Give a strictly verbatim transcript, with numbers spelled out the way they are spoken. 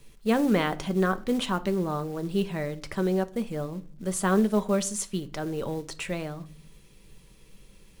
Young Matt had not been chopping long when he heard, coming up the hill, the sound of a horse's feet on the old trail.